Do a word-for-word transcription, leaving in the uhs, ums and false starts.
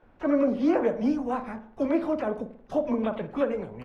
ทำไมมึงเหี้ยแบบนี้วะฮะกูไม่เข้าใจกูพบมึงมาเป็นเพื่อนได้ไงเนี่ย